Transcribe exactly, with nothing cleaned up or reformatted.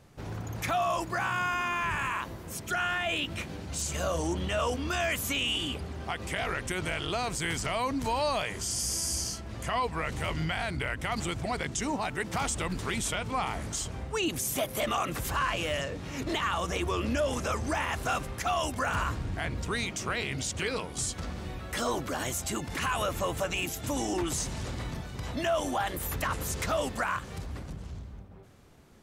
Cobra! Strike! Show no mercy! A character that loves his own voice. Cobra Commander comes with more than two hundred custom preset lines. We've set them on fire. Now they will know the wrath of Cobra. And three trained skills. Cobra is too powerful for these fools. No one stops Cobra.